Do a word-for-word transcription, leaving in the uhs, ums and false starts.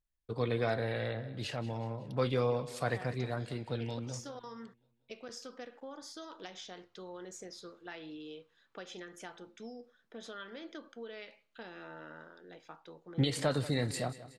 collegare, diciamo, voglio fare carriera Certo. anche in quel E mondo. questo, e questo percorso l'hai scelto, nel senso l'hai poi finanziato tu personalmente oppure eh, l'hai fatto, come hai Mi è detto, da stato solo? finanziato.